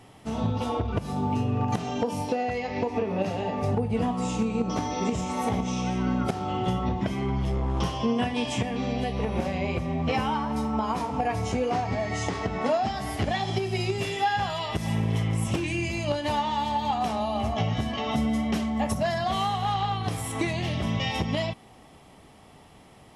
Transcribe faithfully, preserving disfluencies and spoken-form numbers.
Hosté jak poprvé, buď nad vším, když chceš. Na ničem netrvej, já mám radši lež. Pravdivý a schýlená, tak své lásky ne...